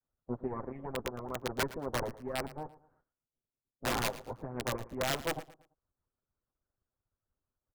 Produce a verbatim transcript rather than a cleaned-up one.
un cigarrillo, me tomé una cerveza y me parecía algo, wow, o sea, me parecía algo